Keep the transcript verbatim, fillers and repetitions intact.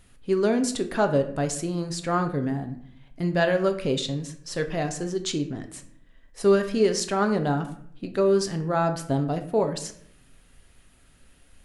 He learns to covet by seeing stronger men in better locations surpass his achievements. So if he is strong enough, he goes and robs them by force.